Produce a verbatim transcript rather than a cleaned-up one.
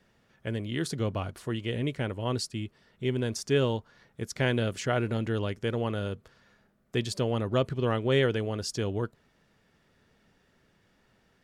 And then years to go by before you get any kind of honesty. Even then still, it's kind of shrouded under like they don't want to, they just don't want to rub people the wrong way, or they want to still work.